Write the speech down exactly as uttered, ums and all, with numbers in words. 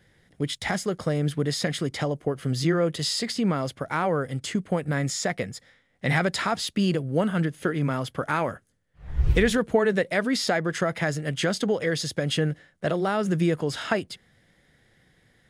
which Tesla claims would essentially teleport from zero to sixty miles per hour in two point nine seconds and have a top speed of one hundred thirty miles per hour. It is reported that every Cybertruck has an adjustable air suspension that allows the vehicle's height